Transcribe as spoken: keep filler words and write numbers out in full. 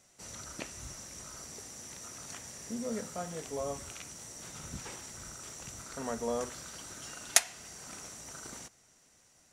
Can you go get find me a glove? One of my gloves.